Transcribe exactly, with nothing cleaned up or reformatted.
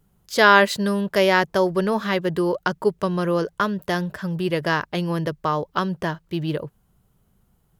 Charge ꯅꯨꯡ ꯀꯌꯥ ꯇꯧꯕꯅꯣ ꯍꯥꯏꯕꯗꯨ ꯑꯀꯨꯞꯄ ꯃꯔꯣꯜ ꯑꯝꯇꯪ ꯈꯪꯕꯤꯔꯒ ꯑꯩꯉꯣꯟꯗ ꯄꯥꯎ ꯑꯝꯇ ꯄꯤꯕꯤꯔꯛꯎ꯫